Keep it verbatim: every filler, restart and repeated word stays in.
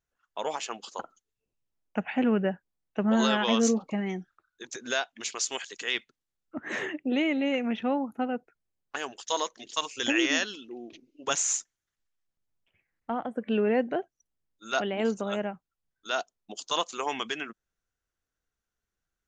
اروح عشان مختار. طب حلو ده. طب والله انا عايزه بس. اروح كمان. انت لا، مش مسموح لك، عيب. ليه ليه مش هو غلط؟ ايوه مختلط، مختلط طيب. للعيال و- وبس. اه قصدك الولاد بس لا ولا العيال مخت... الصغيره؟ لا مختلط اللي هو ما بين